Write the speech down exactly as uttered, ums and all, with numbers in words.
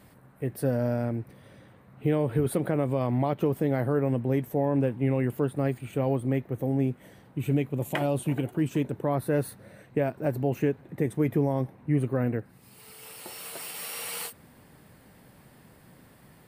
It's, um, you know, it was some kind of a macho thing I heard on the Blade forum that, you know, your first knife you should always make with only, you should make with a file so you can appreciate the process. Yeah, that's bullshit. It takes way too long. Use a grinder.